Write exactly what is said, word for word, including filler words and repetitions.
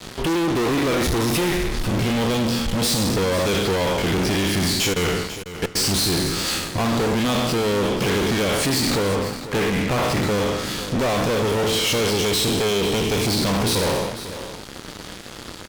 Doriți la dispoziție? În primul rând, nu sunt adeptul a pregătirii fizice exclusiv. Am combinat pregătirea fizică, tehnic-tactică, da, într-adevăr, șaizeci la sută pe fizică am pus la